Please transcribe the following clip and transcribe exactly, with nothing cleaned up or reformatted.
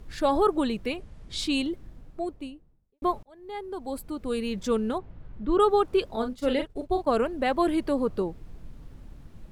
শহরগুলিতে শিল, পুঁতি এবং অন্যান্য বস্তু তৈরির জন্য দূরবর্তী অঞ্চলের উপকরণ ব্যবহৃত হতো।